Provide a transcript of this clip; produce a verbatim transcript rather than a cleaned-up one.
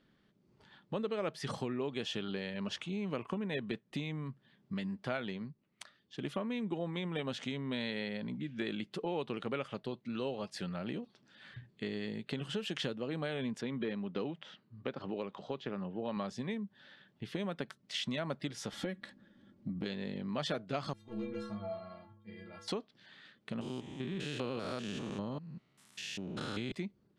בוא נדבר על הפסיכולוגיה של משקיעים ועל כל מיני היבטים מנטליים שלפעמים גורמים למשקיעים, אני אגיד, לטעות או לקבל החלטות לא רציונליות. כי אני חושב שכשהדברים האלה נמצאים במודעות, בטח עבור הלקוחות שלנו, עבור המאזינים, לפעמים אתה שנייה מטיל ספק במה שהדחף גורם לך לעשות. כי אנחנו ראיתי